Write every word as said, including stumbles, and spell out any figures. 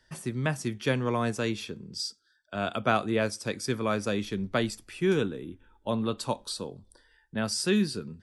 massive, massive generalizations uh, about the Aztec civilization based purely on Latoxel. Now, Susan